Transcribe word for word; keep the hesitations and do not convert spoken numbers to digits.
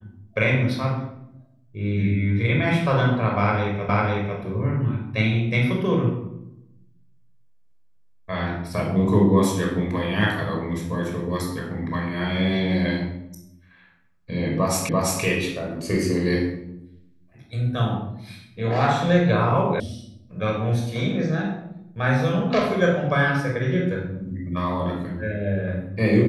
prêmio, sabe? E vira e mexe tá dando trabalho aí pra, aí pra turma. Tem, tem futuro. Ah, sabe um que eu gosto de acompanhar, cara? Um esporte que eu gosto de acompanhar é, é basque- basquete, cara. Não sei se você vê. Então, eu acho legal de alguns times, né? Mas eu nunca fui de acompanhar, você acredita? Na hora, cara. É, eu